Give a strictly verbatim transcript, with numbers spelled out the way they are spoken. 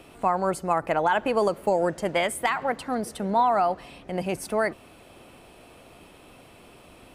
Farmers Market. A lot of people look forward to this. That returns tomorrow in the historic